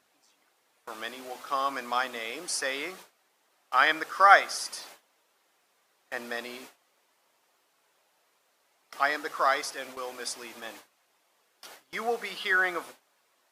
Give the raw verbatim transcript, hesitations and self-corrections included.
For many will come in my name, saying, I am the Christ, and many, I am the Christ, and will mislead many. You will be hearing of